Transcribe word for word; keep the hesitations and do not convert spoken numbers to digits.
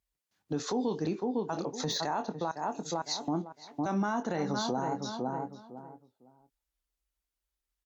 De fûgelgryp hat op ferskate plakken flytsoan ta maatregels slaagen.